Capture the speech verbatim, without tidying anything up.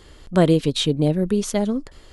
But if it should never be settled,